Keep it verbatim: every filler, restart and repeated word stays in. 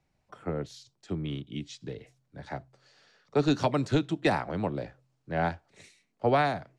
occurs to me each day นะครับก็คือเขาบันทึกทุกอย่างไว้หมดเลยนะเพราะว่า